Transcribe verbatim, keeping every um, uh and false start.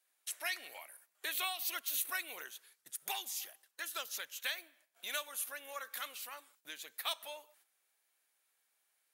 spring water. There's all sorts of spring waters. It's bullshit. There's no such thing. You know where spring water comes from? There's a couple